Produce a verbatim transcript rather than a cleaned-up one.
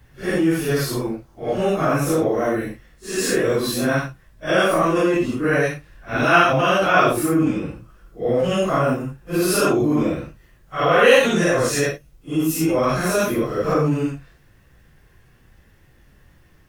ɛnyɛ fie so ɔho kwanse wɔware sisire abusua ɛfa no ne dibrɛ ana ɔman a ofuru ɔho kwan nso sɛ wɔhu no aware ndɛ ɔhyɛ nti ɔnkasa fi ɔpɛpa mu